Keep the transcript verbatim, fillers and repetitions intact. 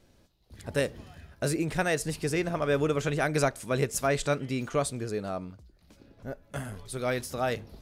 Hat er... Also ihn kann er jetzt nicht gesehen haben, aber er wurde wahrscheinlich angesagt, weil hier zwei standen, die ihn crossen gesehen haben. Sogar jetzt drei.